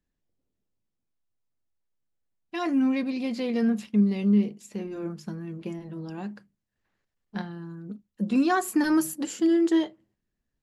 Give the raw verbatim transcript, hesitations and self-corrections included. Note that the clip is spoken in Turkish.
Yani Nuri Bilge Ceylan'ın filmlerini seviyorum sanırım genel olarak. Ee, Dünya sineması düşününce